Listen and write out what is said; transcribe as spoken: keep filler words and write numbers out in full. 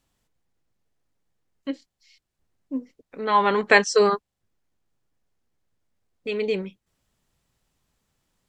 No, ma non penso. Dimmi, dimmi.